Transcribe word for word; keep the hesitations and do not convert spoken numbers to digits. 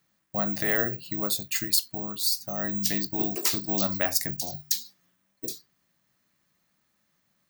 While there, he was a three-sport star in baseball, football, and basketball.